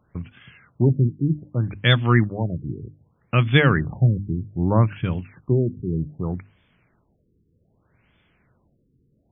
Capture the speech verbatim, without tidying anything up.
within each and every one of you. A very happy, love-filled, spiritually filled,